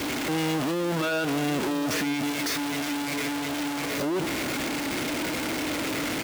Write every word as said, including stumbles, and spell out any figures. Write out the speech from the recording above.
من أفك